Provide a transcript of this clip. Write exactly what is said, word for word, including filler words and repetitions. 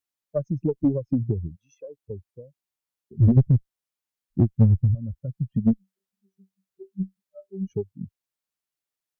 Patrzysz lepiej naszej głowy. Dzisiaj w Polsce dieta jest narysowana w taki, czyli